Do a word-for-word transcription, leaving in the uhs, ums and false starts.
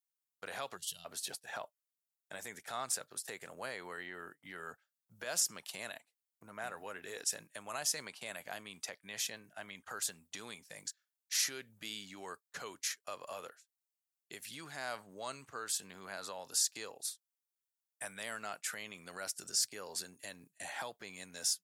but a helper's job is just to help. And I think the concept was taken away where your your best mechanic, no matter what it is, and, and when I say mechanic, I mean technician, I mean person doing things, should be your coach of others. If you have one person who has all the skills and they are not training the rest of the skills and, and helping in this